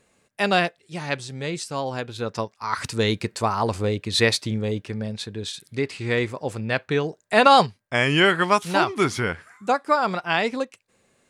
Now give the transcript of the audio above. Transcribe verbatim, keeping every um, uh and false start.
En dan ja, hebben ze meestal hebben ze dat al acht weken, twaalf weken, zestien weken mensen dus dit gegeven of een neppil. En dan? En Jurgen, wat nou, vonden ze? Daar kwamen eigenlijk